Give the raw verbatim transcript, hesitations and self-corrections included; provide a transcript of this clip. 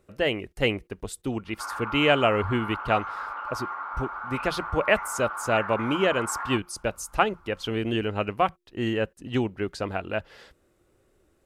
tänkte på stordriftsfördelar och hur vi kan, alltså på, det kanske på ett sätt så här var mer en spjutspetstanke eftersom vi nyligen hade varit i ett jordbrukssamhälle.